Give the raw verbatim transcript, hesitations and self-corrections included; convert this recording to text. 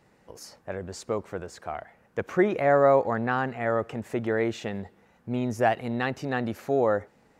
that are bespoke for this car. The pre-aero or non-aero configuration means that in nineteen ninety-four,